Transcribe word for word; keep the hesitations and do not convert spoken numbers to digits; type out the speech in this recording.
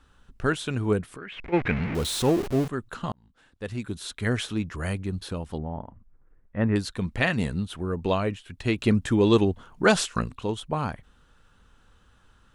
The person who had first spoken was so overcome that he could scarcely drag himself along, and his companions were obliged to take him to a little restaurant close by.